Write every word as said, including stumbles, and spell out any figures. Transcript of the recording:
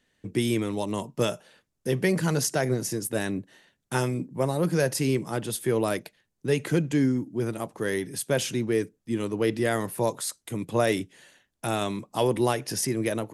beam and whatnot, but they've been kind of stagnant since then. And when I look at their team, I just feel like they could do with an upgrade, especially with, you know, the way De'Aaron Fox can play. Um, I would like to see them get an upgrade.